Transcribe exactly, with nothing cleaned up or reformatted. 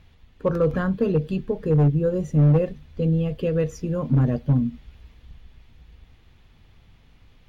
Por lo tanto, el equipo que debió descender tenía que haber sido Marathón.